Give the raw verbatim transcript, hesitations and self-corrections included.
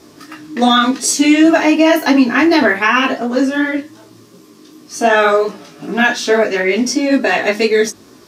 long tube, I guess. I mean, I've never had a lizard, so I'm not sure what they're into, but I figure